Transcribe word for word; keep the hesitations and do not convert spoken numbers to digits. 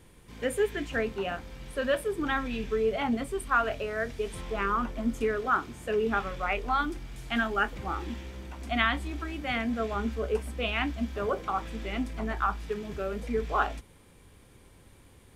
This is the trachea. So this is whenever you breathe in, this is how the air gets down into your lungs. So you have a right lung and a left lung. And as you breathe in, the lungs will expand and fill with oxygen, and then oxygen will go into your blood.